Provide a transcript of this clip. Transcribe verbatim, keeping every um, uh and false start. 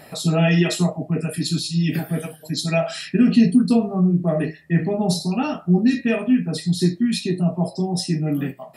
cela, et hier soir, pourquoi tu as fait ceci, et pourquoi tu as fait cela. Et donc, il est tout le temps en train de nous parler. Et pendant ce temps-là, on est perdu parce qu'on ne sait plus ce qui est important, ce qui ne l'est pas.